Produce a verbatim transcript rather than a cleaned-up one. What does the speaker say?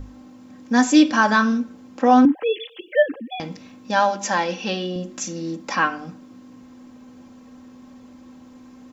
Nasi Padang, prawn baked chicken, and Yao Cai Hei Ji Tang.